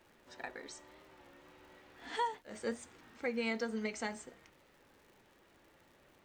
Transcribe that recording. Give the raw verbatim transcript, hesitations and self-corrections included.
subscribers. This is freaking, it doesn't make sense.